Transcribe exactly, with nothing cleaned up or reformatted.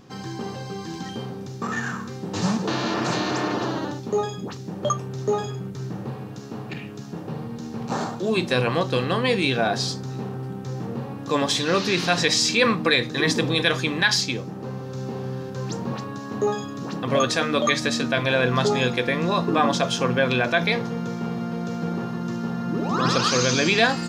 Uy, terremoto, no me digas. Como si no lo utilizases siempre en este puñetero gimnasio. Aprovechando que este es el Tangela del más nivel que tengo, vamos a absorberle el ataque. Vamos a absorberle vida.